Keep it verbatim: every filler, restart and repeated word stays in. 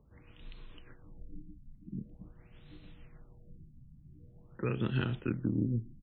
Doesn't have to be